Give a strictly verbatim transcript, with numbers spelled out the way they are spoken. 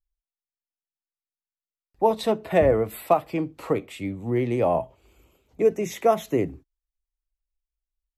What a pair of fucking pricks you really are. You're disgusting.